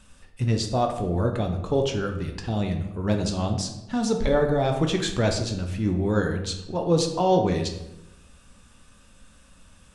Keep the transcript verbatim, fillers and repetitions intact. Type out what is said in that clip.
In his thoughtful work on the culture of the Italian Renaissance, has a paragraph which expresses in a few words what was always